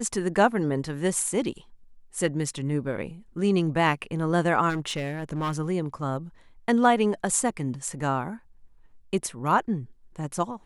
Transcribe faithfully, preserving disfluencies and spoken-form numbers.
to the government of this city," said Mister Newberry, leaning back in a leather armchair at the Mausoleum Club and lighting a second cigar. "It's rotten, that's all."